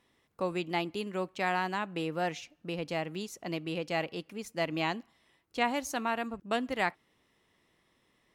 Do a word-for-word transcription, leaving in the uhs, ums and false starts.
Covid nineteen રોગચાળાના બે વર્ષ બે હજાર વીસ અને બે હજાર એકવીસ દરમિયાન જાહેર સમારંભ બંધ રાખ